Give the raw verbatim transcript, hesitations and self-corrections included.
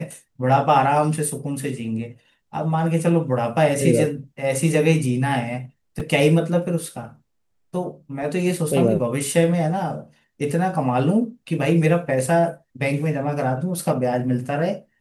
बुढ़ापा आराम से सुकून से जीएंगे। अब मान के चलो बुढ़ापा ऐसी सही बात। जग, ऐसी जगह ही जीना है, तो क्या ही मतलब फिर उसका। तो मैं तो ये सोचता सही हूँ कि बात। भविष्य में है ना, इतना कमा लूं कि भाई मेरा पैसा बैंक में जमा करा दूं, उसका ब्याज मिलता रहे,